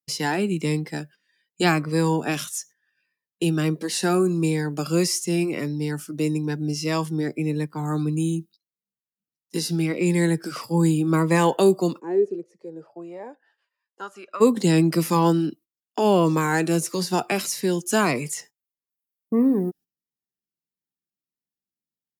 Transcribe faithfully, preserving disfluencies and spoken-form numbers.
als jij, die denken, ja, ik wil echt in mijn persoon meer berusting en meer verbinding met mezelf, meer innerlijke harmonie. Dus meer innerlijke groei, maar wel ook om uiterlijk te kunnen groeien. Dat die ook denken van, oh, maar dat kost wel echt veel tijd. Hmm.